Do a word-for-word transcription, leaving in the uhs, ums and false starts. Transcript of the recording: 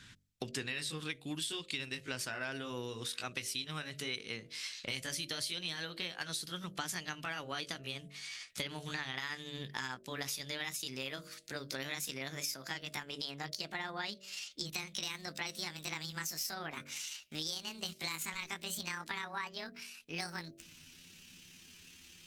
obtener esos recursos, quieren desplazar a los campesinos en este, en, en esta situación, y es algo que a nosotros nos pasa acá en Paraguay también. Tenemos una gran uh, población de brasileros, productores brasileros de soja que están viniendo aquí a Paraguay y están creando prácticamente la misma zozobra. Vienen, desplazan al campesinado paraguayo, los